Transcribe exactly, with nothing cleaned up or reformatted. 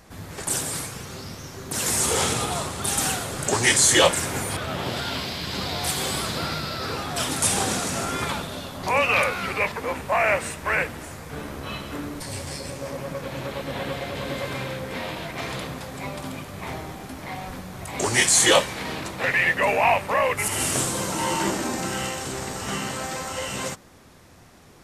Unit siap. Honor to the, the fire spreads. Unit siap. Ready to go off-road.